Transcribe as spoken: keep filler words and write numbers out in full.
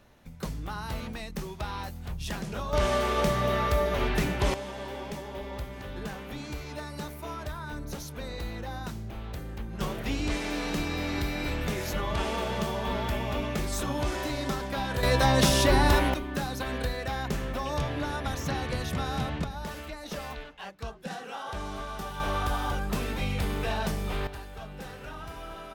Com mai m'he trobat, ja no tinc por. La vida allà fora ens espera. No diguis no. Surtim al carrer, deixem dubtes enrere. Com la mà, segueix-me perquè jo a cop de roc vull viure.